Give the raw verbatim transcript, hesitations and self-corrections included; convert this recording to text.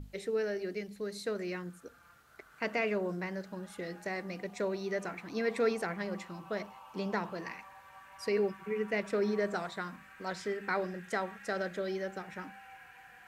也是为了有点作秀的样子。他带着我们班的同学在每个周一的早上，因为周一早上有晨会，领导会来，所以我们就是在周一的早上，老师把我们叫叫到周一的早上，